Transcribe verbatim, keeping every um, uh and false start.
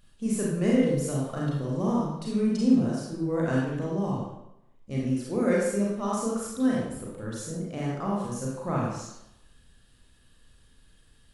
He submitted himself unto the law to redeem us who were under the law. In these words, the apostle explains the person and office of Christ.